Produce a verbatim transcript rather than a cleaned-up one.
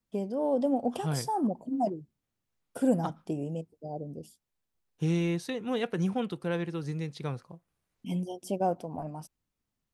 けど、でもお客はい。さんもかなり来るなあ、っていうイメージがあるんです。へえ、それもうやっぱ日本と比べると全然違うんですか？全然違うと思います。